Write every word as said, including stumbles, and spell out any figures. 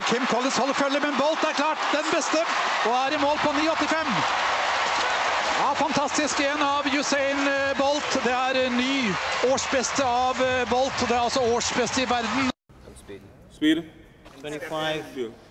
Kim Collis holder følge, men Bolt er klart den beste, og er i mål på ni åttifem. Ja, fantastisk en av Usain Bolt. Det er ny årsbeste av Bolt, og det er altså årsbeste i verden. Speed. Speed. twenty-five.